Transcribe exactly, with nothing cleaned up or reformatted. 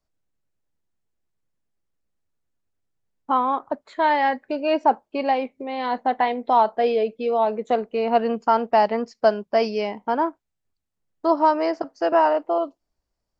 हाँ अच्छा है यार, क्योंकि सबकी लाइफ में ऐसा टाइम तो आता ही है कि वो आगे चल के हर इंसान पेरेंट्स बनता ही है है ना। तो हमें सबसे पहले तो